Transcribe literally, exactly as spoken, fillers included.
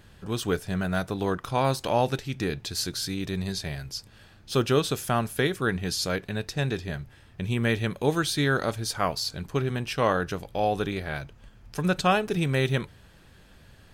was with him, and that the Lord caused all that he did to succeed in his hands. So Joseph found favor in his sight and attended him, and he made him overseer of his house, and put him in charge of all that he had. From the time that he made him